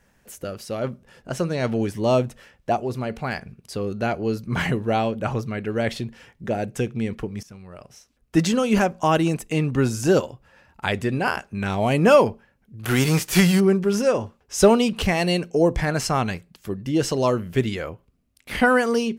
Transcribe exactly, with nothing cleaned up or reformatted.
stuff. So I've, that's something I've always loved. That was my plan. So that was my route. That was my direction. God took me and put me somewhere else. Did you know you have audience in Brazil? I did not. Now I know. Greetings to you in Brazil. Sony, Canon, or Panasonic for D S L R video. Currently,